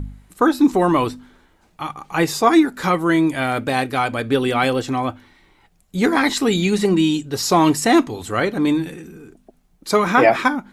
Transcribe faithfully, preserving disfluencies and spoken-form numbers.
First and foremost, I saw you're covering uh, Bad Guy by Billie Eilish and all that. You're actually using the, the song samples, right? I mean, so how, yeah. how